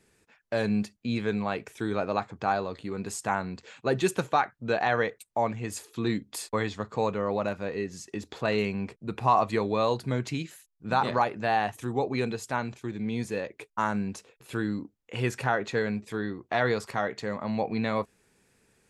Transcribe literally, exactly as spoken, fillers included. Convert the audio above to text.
And even like through like the lack of dialogue, you understand like just the fact that Eric on his flute or his recorder or whatever is is playing the part of your world motif. That yeah. right there, through what we understand through the music and through his character and through Ariel's character and what we know of